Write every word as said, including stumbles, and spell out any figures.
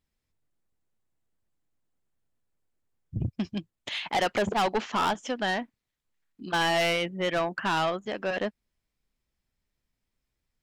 Era pra ser algo fácil, né? Mas virou um caos e agora.